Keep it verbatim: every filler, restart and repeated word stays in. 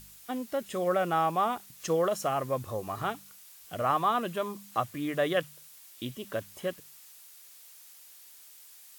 अन्तचोळनामा चोळसार्वभौमः रामानुजम् अपीडयत् इति कथ्यते।